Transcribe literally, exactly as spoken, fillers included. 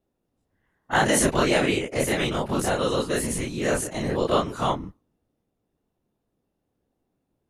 Antes se podía abrir este menú pulsando dos veces seguidas en el botón Home.